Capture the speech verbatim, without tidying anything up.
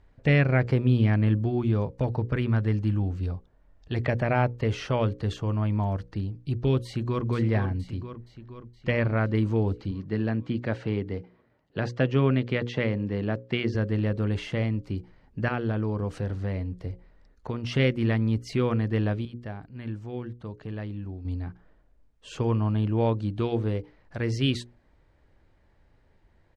terra che mia nel buio poco prima del diluvio. Le cataratte sciolte sono ai morti, i pozzi gorgoglianti, terra dei voti, dell'antica fede, la stagione che accende l'attesa delle adolescenti dalla loro fervente. Concedi l'agnizione della vita nel volto che la illumina. Sono nei luoghi dove resisto